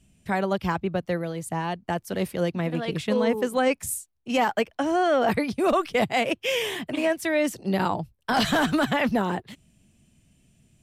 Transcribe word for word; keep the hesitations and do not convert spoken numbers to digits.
try to look happy, but they're really sad. That's what I feel like my You're vacation like, life is like. Yeah, like, oh, are you okay? And the answer is no, um, I'm not.